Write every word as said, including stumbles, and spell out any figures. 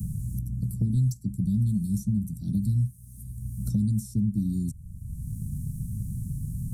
According to the predominant notion of the Vatican, condoms should be used